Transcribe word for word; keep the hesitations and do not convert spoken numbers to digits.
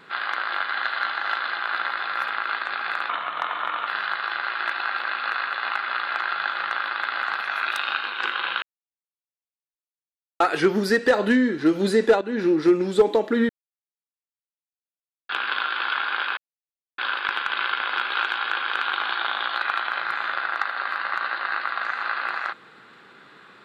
Ah, je vous ai perdu, je vous ai perdu, je, je ne vous entends plus.